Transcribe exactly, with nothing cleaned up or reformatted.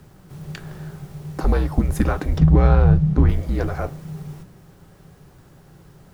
ทำไมคุณศิระถึงคิดว่าตัวเองเฮี้ยนล่ะครับ